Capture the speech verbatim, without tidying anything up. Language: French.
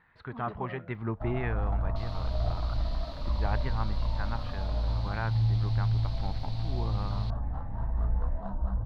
Est-ce que tu as un projet de développer, euh, on va dire, euh, c'est bizarre à dire, hein, mais si ça marche, euh, voilà, de développer un peu partout en France ou... Euh...